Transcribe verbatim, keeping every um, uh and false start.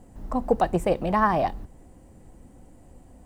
ก็กูปฏิเสธไม่ได้อะ